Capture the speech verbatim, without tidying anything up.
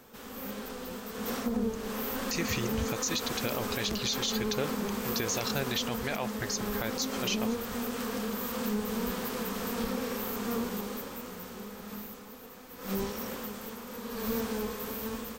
Tiffin verzichtete auf rechtliche Schritte, um der Sache nicht noch mehr Aufmerksamkeit zu verschaffen.